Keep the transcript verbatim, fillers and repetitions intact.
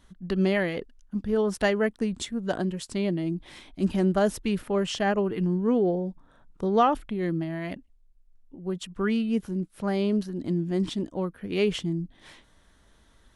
demerit appeals directly to the understanding and can thus be foreshadowed in rule, the loftier merit, which breathes and flames in invention or creation,